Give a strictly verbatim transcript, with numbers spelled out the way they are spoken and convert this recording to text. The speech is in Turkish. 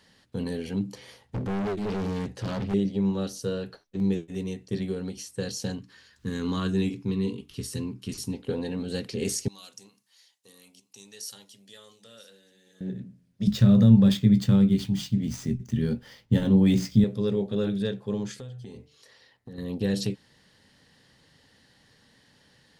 öneririm. Böyle e, tarihe ilgin varsa, kadim medeniyetleri görmek istersen e, Mardin'e gitmeni kesin kesinlikle öneririm. Özellikle eski Mardin. E, gittiğinde sanki bir anda e, bir çağdan başka bir çağa geçmiş gibi hissettiriyor. Yani o eski yapıları o kadar güzel korumuşlar ki e, gerçekten